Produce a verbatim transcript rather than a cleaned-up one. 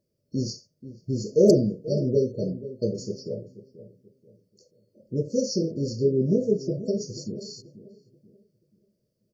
is his own unwelcome homosexuality. Repression is the removal from consciousness